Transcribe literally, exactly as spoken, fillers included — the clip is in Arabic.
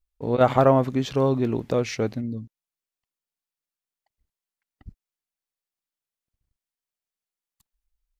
ويا حرام ما فيكيش راجل وبتاع الشياطين دول.